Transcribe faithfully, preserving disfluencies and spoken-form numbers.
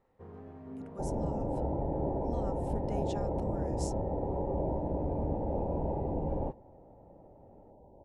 It was love. Love for Deja Thoris.